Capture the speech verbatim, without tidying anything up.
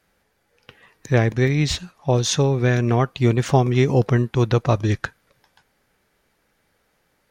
Libraries also were not uniformly open to the public.